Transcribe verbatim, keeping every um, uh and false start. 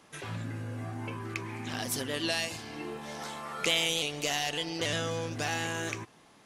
I to the light, they ain't gotta know about.